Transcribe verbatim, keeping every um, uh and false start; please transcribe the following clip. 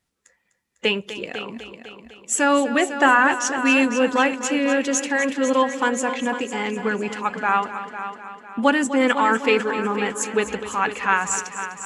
Thank you. So with that, we would like to just turn to a little fun section at the end where we talk about what has been our favorite moments with the podcast